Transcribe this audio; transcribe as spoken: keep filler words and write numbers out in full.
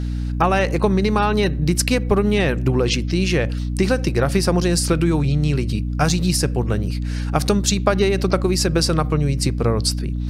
Ale jako minimálně vždycky je pro mě důležitý, že tyhle ty grafy samozřejmě sledují jiní lidi a řídí se podle nich. A v tom případě je to takový sebe se naplňující proroctví.